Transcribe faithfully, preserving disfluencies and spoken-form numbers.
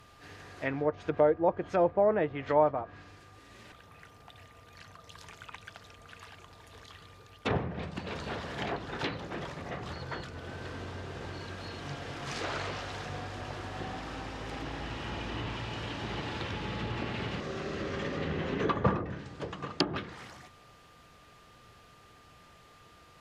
and watch the boat lock itself on as you drive up.